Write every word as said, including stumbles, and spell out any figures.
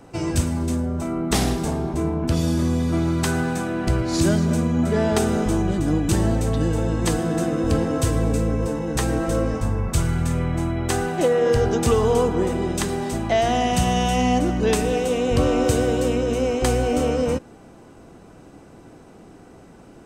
Sundown in the winter, yeah, the glory and the pain.